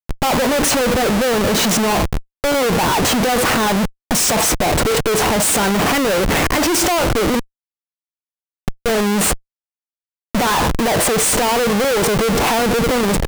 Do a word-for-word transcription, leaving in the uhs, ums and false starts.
But what makes her a great villain is she's not all that. She does have a soft spot, which is her son Henry. And historically, villains that, let's say, started wars or did terrible things